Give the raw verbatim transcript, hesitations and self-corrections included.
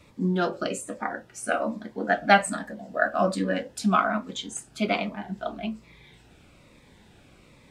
no place to park. So like, well, that, that's not going to work. I'll do it tomorrow, which is today when I'm filming.